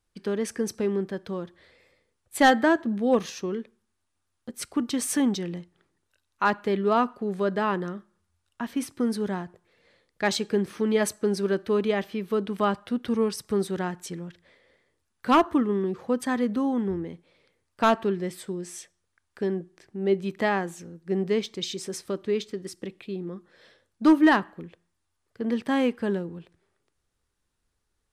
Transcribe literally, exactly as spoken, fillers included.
pitoresc înspăimântător. Ți-a dat borșul, îți curge sângele. A te lua cu vădana, a fi spânzurat, ca și când funia spânzurătorii ar fi văduva tuturor spânzuraților. Capul unui hoț are două nume. Catul de sus, când meditează, gândește și se sfătuiește despre crimă, dovleacul, când îl taie călăul.